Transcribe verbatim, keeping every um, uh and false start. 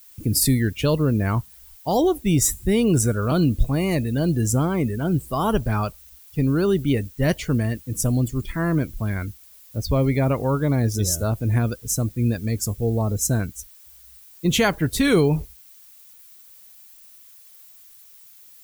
You can sue your children now. All of these things that are unplanned and undesigned and unthought about can really be a detriment in someone's retirement plan. That's why we got to organize this yeah. stuff and have something that makes a whole lot of sense. In chapter two,